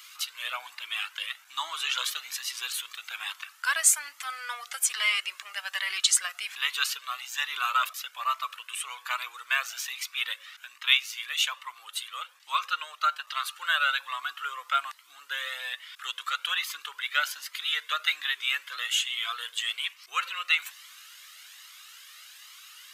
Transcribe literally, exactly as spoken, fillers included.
nu erau întemeiate, nouăzeci la sută din sesizări sunt întemeiate. Care sunt noutățile din punct de vedere legislativ? Legea semnalizării la raft separat a produselor care urmează să expire în trei zile și a promoțiilor. O altă noutate, transpunerea regulamentului european, unde producătorii sunt obligați să scrie toate ingredientele și alergenii. Ordinul de informare